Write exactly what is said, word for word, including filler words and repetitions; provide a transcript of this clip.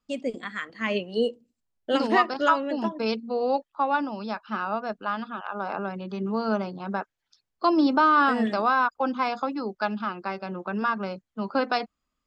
คิดถึงอาหารไทยอย่างนี้หเรานูอะไปเข้าเรากลุ่ม มันต้อง เฟซบุ๊ก เพราะว่าหนูอยากหาว่าแบบร้านอาหารอร่อยอร่อยในเดนเวอร์อะไรเงี้ยแบบก็มีบ้างแต่เออว่าคนไทยเขาอยู่กันห่างไกลกับหนูกันมากเลยหนูเคยไป